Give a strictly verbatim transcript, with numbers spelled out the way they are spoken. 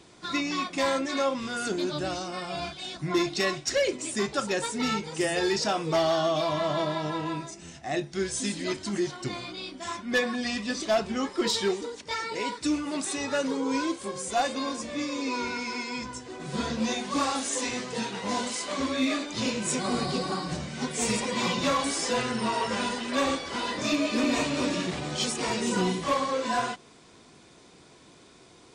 Pique un énorme dard. Mais quel trick, c'est orgasmique, elle est charmante. Elle peut séduire tous les tons, même les vieux travelots cochons. Et tout le monde s'évanouit pour sa grosse bite. Venez voir ces deux grosses couilles qui c'est quoi qui parle. C'est brillant seulement le mercredi. Le mercredi jusqu'à minuit.